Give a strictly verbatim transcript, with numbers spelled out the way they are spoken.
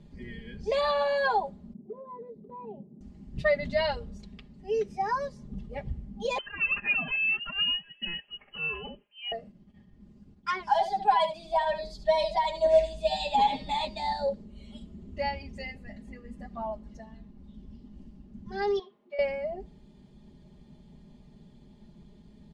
is... No! No, this way. Trader Joe's. Trader Joe's? Yep. Yeah. I'm so surprised he's out of space. I knew what he said. I, I know. Daddy says that silly stuff all the time. Mommy. Yeah.